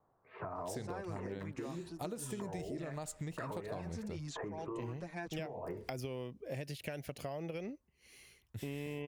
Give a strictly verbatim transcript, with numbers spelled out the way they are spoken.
Aktien dort handeln. Alles Dinge, die ich Elon Musk nicht anvertrauen möchte. Mhm. Ja, also hätte ich kein Vertrauen drin.